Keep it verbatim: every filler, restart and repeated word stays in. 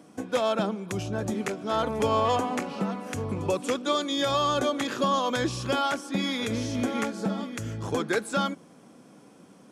دارم گوش ندی به حرفاش، با تو دنیا رو میخوام عشق عزیزم، خودتم